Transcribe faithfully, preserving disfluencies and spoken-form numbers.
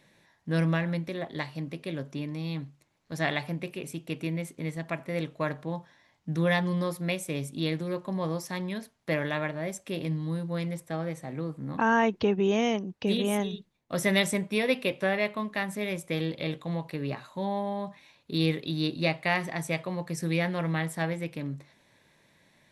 Normalmente la, la gente que lo tiene, o sea, la gente que sí que tienes en esa parte del cuerpo duran unos meses y él duró como dos años, pero la verdad es que en muy buen estado de salud, ¿no? Ay, qué bien, qué Sí, bien. sí. O sea, en el sentido de que todavía con cáncer, este, él, él como que viajó y, y, y acá hacía como que su vida normal, ¿sabes? De que